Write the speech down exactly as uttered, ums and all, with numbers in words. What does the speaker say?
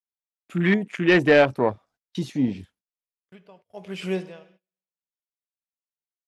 Plus tu laisses derrière toi. Qui suis-je? Plus tu en prends, plus tu laisses derrière.